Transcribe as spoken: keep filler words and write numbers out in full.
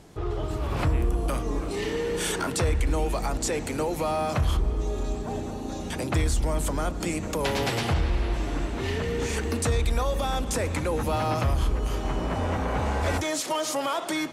I'm taking over, I'm taking over, and this one for my people. I'm taking over, I'm taking over, and this one's for my people.